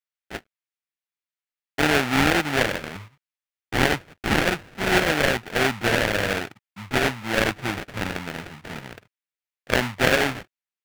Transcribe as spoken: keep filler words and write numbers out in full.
in a weird way. Let's, let's feel like Odell did like his time as a Jet. And does